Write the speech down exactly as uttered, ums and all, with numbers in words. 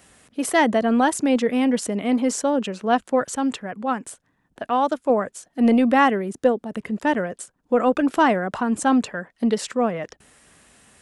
He said that unless Major Anderson and his soldiers left Fort Sumter at once, that all the forts and the new batteries built by the Confederates would open fire upon Sumter and destroy it.